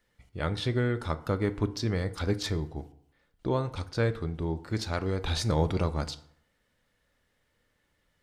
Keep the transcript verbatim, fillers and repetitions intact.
양식을 각각의 보찜에 가득 채우고 또한 각자의 돈도 그 자루에 다시 넣어두라고 하지.